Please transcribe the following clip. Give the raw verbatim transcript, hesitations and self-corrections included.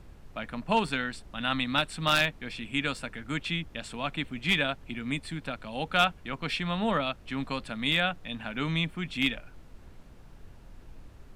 By composers, Manami Matsumae, Yoshihiro Sakaguchi, Yasuaki Fujita, Hiromitsu Takaoka, Yoko Shimomura, Junko Tamiya, and Harumi Fujita.